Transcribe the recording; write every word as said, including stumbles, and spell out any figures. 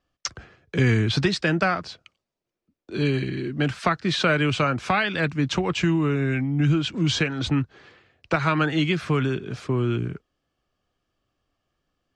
Øh, så det er standard. Øh, men faktisk så er det jo så en fejl, at ved toogtyve-nyhedsudsendelsen, der har man ikke fået, fået